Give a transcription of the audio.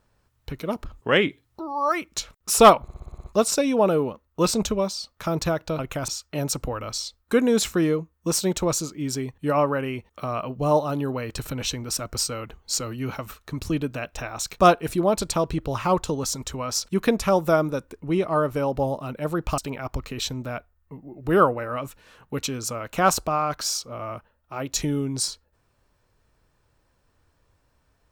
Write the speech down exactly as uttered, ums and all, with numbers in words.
pick it up. Great. Great. So let's say you want to listen to us, contact podcasts, and support us. Good news for you. Listening to us is easy. You're already uh, well on your way to finishing this episode, so you have completed that task. But if you want to tell people how to listen to us, you can tell them that we are available on every podcasting application that we're aware of, which is uh, CastBox, uh, iTunes,